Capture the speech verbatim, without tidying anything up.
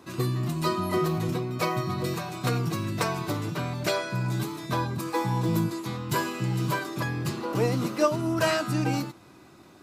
When you go down to the